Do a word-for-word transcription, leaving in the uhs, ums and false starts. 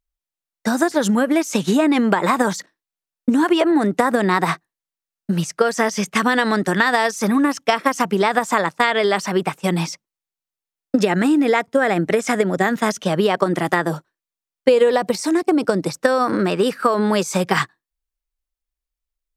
Todos los muebles seguían embalados. No habían montado nada. Mis cosas estaban amontonadas en unas cajas apiladas al azar en las habitaciones. Llamé en el acto a la empresa de mudanzas que había contratado, pero la persona que me contestó me dijo muy seca: